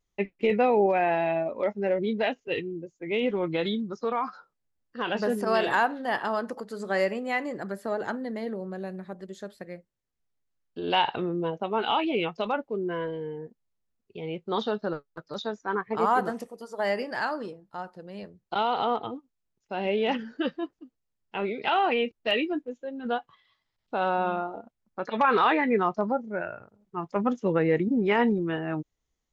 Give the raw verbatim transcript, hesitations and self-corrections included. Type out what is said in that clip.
كده و... ورحنا رامين بقى الس- السجاير وجارين بسرعة بس هو علشان الامن، هو انتوا كنتوا صغيرين يعني، بس هو الامن ماله ومال ان حد بيشرب سجاير؟ لا ما طبعا اه يعني يعتبر كنا يعني اتناشر تلتاشر سنة حاجة اه ده كده. انتوا كنتوا صغيرين قوي، اه تمام. اه اه اه فهي مم. او يم- اه يعني تقريبا في السن ده. ف... مم. فطبعا اه يعني نعتبر نعتبر صغيرين يعني.